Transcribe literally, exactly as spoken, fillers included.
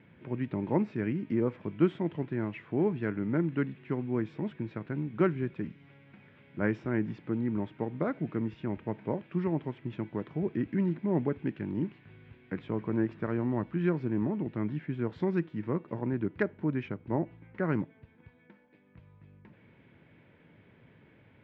produite en grande série et offre deux cent trente et un chevaux via le même deux litres turbo essence qu'une certaine Golf G T I. La S un est disponible en Sportback ou comme ici en trois portes, toujours en transmission quattro et uniquement en boîte mécanique. Elle se reconnaît extérieurement à plusieurs éléments dont un diffuseur sans équivoque orné de quatre pots d'échappement carrément.